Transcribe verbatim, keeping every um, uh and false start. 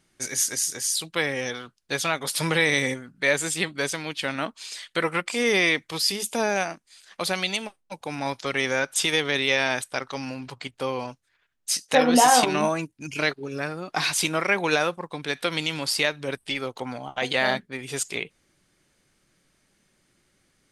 Es, es, es súper, es una costumbre de hace siempre, de hace mucho, ¿no? Pero creo que, pues sí está, o sea, mínimo como autoridad sí debería estar como un poquito, sí, tal vez si Regulado. no in- regulado, ah, si no regulado por completo, mínimo sí advertido, como allá Ajá. que dices que